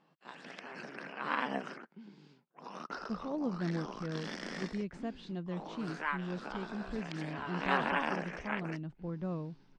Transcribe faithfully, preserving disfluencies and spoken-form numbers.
The whole of them were killed, with the exception of their chief, who was taken prisoner and brought before the Parliament of Bordeaux.